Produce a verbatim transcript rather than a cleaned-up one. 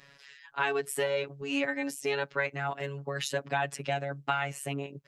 I would say we are going to stand up right now and worship God together by singing.